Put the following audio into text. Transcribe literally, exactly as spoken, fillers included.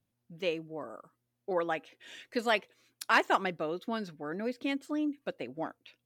they were. Or like, because like, I thought my Bose ones were noise canceling, but they weren't.